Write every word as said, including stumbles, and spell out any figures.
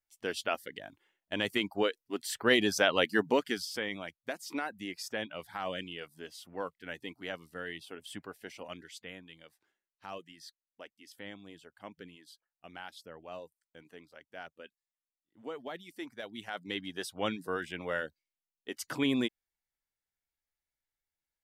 their stuff again. And I think what what's great is that like your book is saying like that's not the extent of how any of this worked. And I think we have a very sort of superficial understanding of how these like these families or companies amass their wealth and things like that. But what, why do you think that we have maybe this one version where it's cleanly